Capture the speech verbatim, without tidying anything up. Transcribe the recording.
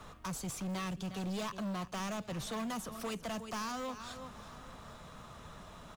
asesinar, que quería matar a personas, fue tratado